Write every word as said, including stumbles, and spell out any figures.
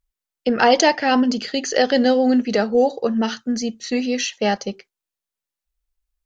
Im Alter kamen die Kriegserinnerungen wieder hoch und machten sie psychisch fertig.